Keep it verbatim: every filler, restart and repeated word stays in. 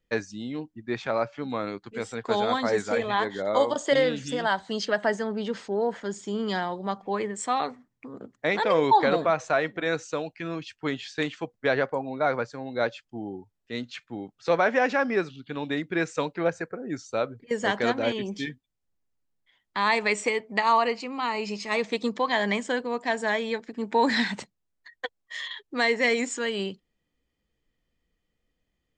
pezinho e deixa lá filmando. Eu tô pensando em fazer uma Esconde, sei paisagem lá. Ou legal. você, sei Uhum. lá, finge que vai fazer um vídeo fofo, assim, alguma coisa, só. É, Nada então, eu quero incomum. passar a impressão que, no, tipo, a gente- se a gente for viajar pra algum lugar, vai ser um lugar, tipo, que a gente, tipo, só vai viajar mesmo, que não dê a impressão que vai ser pra isso, sabe? Eu quero dar Exatamente. esse. Ai, vai ser da hora demais, gente. Ai, eu fico empolgada. Nem sou eu que vou casar e eu fico empolgada. Mas é isso aí.